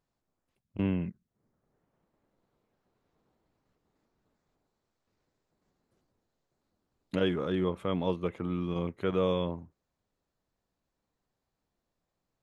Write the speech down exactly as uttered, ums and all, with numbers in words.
إمم. أيوه، أيوه، فاهم قصدك ال كده.